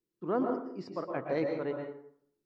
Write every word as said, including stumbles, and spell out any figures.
तुरंत इस पर अटैक करें।